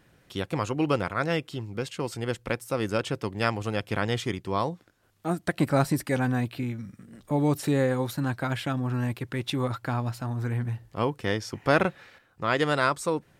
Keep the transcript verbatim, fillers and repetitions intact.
Aké máš obľúbené raňajky? Bez čoho si nevieš predstaviť začiatok dňa, možno nejaký raňajší rituál? A také klasické raňajky. Ovocie, ovsená káša, možno nejaké pečivo a káva samozrejme. OK, super. No a ideme na absol-